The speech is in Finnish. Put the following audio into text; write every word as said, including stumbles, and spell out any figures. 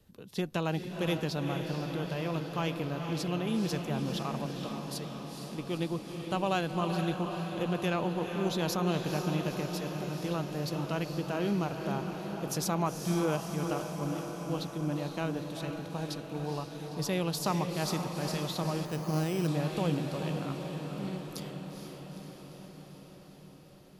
tällainen niin perinteisellä määritelmällä työtä ei ole kaikille, niin silloin ne ihmiset jää myös arvottomiksi. Eli kyllä niin kuin, tavallaan, että mä olisin, niin kuin, en mä tiedä onko uusia sanoja, pitääkö niitä keksiä tähän tilanteeseen, mutta ainakin pitää ymmärtää, että se sama työ, jota on vuosikymmeniä käytetty seitsemänkymmentä-kahdeksankymmentäluvulla, niin se ei ole sama käsite tai se ei ole sama yhteiskunnallinen ilmiö ja toiminto enää.